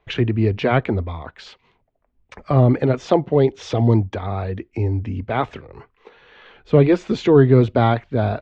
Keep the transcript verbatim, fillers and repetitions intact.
actually to be a jack-in-the-box. Um, and at some point, someone died in the bathroom. So I guess the story goes back that